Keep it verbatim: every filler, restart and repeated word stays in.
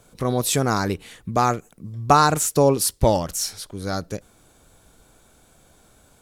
promozionali Bar- Barstool Sports, scusate.